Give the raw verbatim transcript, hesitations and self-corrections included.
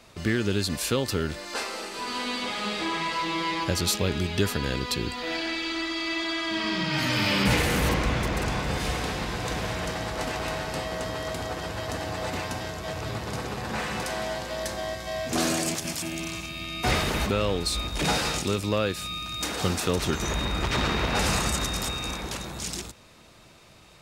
A beer that isn't filtered has a slightly different attitude. Bell's. Live life unfiltered.